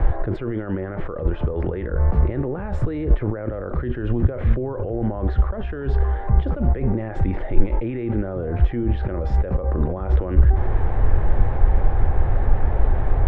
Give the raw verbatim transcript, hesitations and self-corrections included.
conserving our mana for other spells later. And lastly, to round out our creatures, we've got four Ulamog's Crushers, just a big nasty thing, eight eight another two, just kind of a step up from the last one.